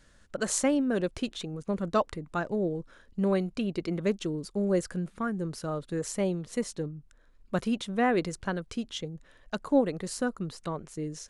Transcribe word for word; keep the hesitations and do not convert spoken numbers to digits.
But the same mode of teaching was not adopted by all, nor indeed did individuals always confine themselves to the same system, but each varied his plan of teaching according to circumstances.